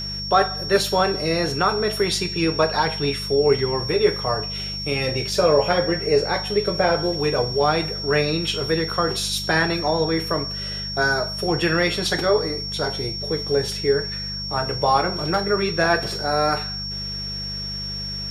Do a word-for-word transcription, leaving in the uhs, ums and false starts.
But this one is not meant for your C P U, but actually for your video card. And the Accelero Hybrid is actually compatible with a wide range of video cards spanning all the way from uh, four generations ago. It's actually a quick list here on the bottom. I'm not going to read that. Uh,